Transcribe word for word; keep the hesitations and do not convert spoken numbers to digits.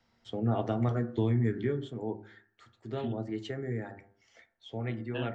Sonra adamlar hani doymuyor biliyor musun? O tutkudan vazgeçemiyor yani. Sonra gidiyorlar